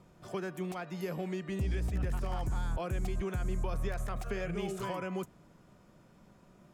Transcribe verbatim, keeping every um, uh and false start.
خودت اومدی یه هم میبینی رسیده سام. آره میدونم این بازی اصلا فر نیست. خارمون